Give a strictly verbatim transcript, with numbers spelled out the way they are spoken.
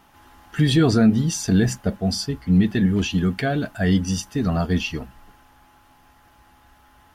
Plusieurs indices laissent à penser qu'une métallurgie locale a existé dans la région.